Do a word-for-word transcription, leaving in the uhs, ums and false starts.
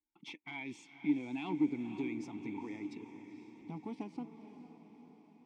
as, you know, an algorithm doing something creative. Now, of course, that's not